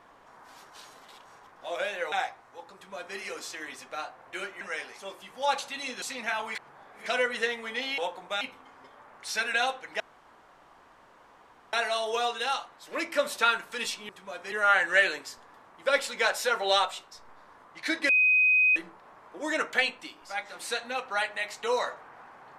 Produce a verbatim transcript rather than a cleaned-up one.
Oh, hey there, back. Welcome to my video series about do-it-yourself. So if you've watched any of the, seen how we cut everything we need, welcome back. Set it up and got, got it all welded out. So when it comes time to finishing into my video iron railings, you've actually got several options. You could get, but we're gonna paint these. In fact, I'm setting up right next door.